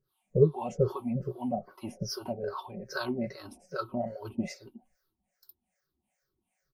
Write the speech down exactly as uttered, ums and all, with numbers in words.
德国社会民主工党的第四次代表大会在瑞典斯德哥尔摩举行。